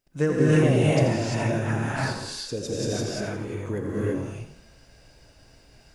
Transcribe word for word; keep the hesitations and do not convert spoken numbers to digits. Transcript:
They'll be hanged, says F W grimly.